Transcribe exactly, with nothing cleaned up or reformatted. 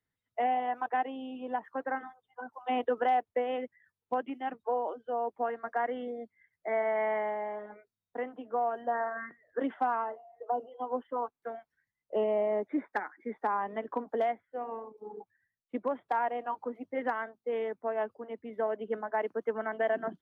eh, magari la squadra non gira come dovrebbe, un po' di nervoso, poi magari eh, prendi gol, rifai, vai di nuovo sotto, eh, ci sta, ci sta, nel complesso ci può stare, non così pesante, poi alcuni episodi che magari potevano andare a nostro